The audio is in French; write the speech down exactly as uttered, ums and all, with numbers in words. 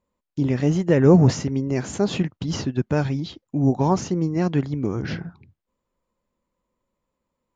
Il réside alors au séminaire Saint-Sulpice de Paris ou au Grand Séminaire de Limoges.